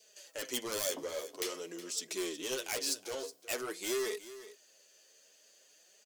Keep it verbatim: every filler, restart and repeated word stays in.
And people are like, bro, put on the new Rooster Kid. You know, I just don't ever hear it.